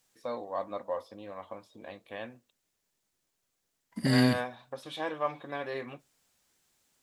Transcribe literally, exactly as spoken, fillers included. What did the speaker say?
وقعدنا أربع سنين والّا خمس سنين أيًا كان. إمم. آآ بس مش عارف بقى ممكن نعمل إيه، مم